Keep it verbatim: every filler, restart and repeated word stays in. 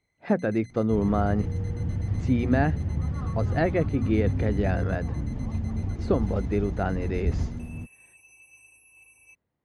Hetedik tanulmány. Címe: Az egekig ér kegyelmed. Szombat délutáni rész.